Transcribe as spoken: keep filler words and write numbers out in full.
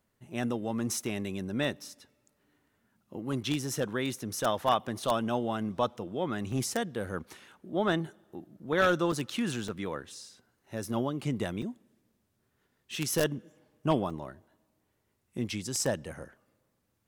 and the woman standing in the midst. When Jesus had raised himself up and saw no one but the woman, he said to her, "Woman, where are those accusers of yours? Has no one condemned you?" She said, "No one, Lord." And Jesus said to her,